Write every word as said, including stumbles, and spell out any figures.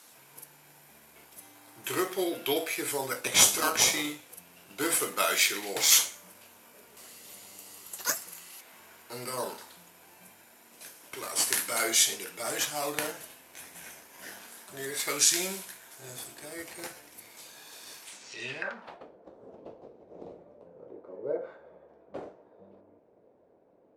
Druppel dopje van de extractie bufferbuisje los. En dan plaats de buis in de buishouder. Kun je het zo zien? Even kijken. Ja. Die kan weg.